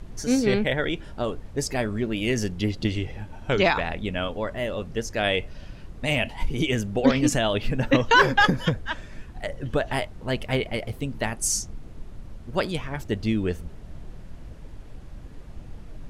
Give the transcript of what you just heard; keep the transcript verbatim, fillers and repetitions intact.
necessary. Mm-hmm. Oh, this guy really is a digi yeah. bag, you know, or hey, oh, this guy, man, he is boring as hell, you know. But I like I I think that's what you have to do with